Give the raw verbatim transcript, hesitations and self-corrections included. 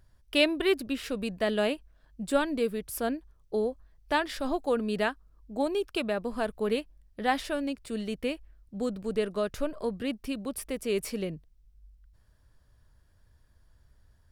Cambridge বিশ্ববিদ্যালয়ে জন Davidson ও তাঁর সহকর্মীরা গণিতকে ব্যবহার করে রাসায়নিক চুল্লিতে বুদ্বুদের গঠন ও বৃদ্ধি বুঝতে চেয়েছিলেন।